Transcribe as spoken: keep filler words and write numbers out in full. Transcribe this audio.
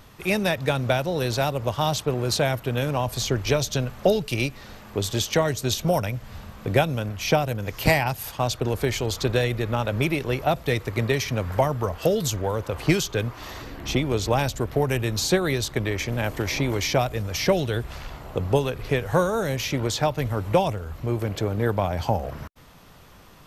In that gun battle is out of the hospital this afternoon. Officer Justin Olkey was discharged this morning. The gunman shot him in the calf. Hospital officials today did not immediately update the condition of Barbara Holdsworth of Houston. She was last reported in serious condition after she was shot in the shoulder. The bullet hit her as she was helping her daughter move into a nearby home.